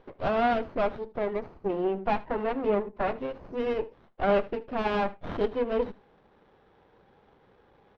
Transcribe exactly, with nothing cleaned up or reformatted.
ah, se agitando assim, bacana mesmo, pode se, uh, ficar cheio de energia.